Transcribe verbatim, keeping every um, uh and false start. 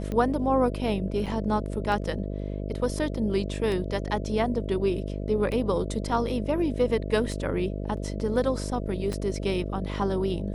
When the morrow came, they had not forgotten. It was certainly true that at the end of the week, they were able to tell a very vivid ghost story at the little supper Eustace gave on Halloween.